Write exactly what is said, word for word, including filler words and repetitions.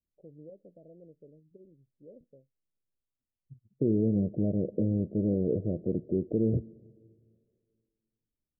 Comida chatarra en Venezuela es deliciosa. Sí, bueno, claro, eh, pero, o sea, ¿por qué crees?